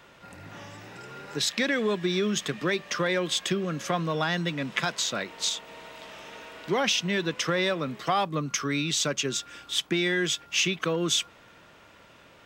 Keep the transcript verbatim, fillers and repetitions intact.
The skidder will be used to break trails to and from the landing and cut sites. Brush near the trail and problem trees such as spears, shikos,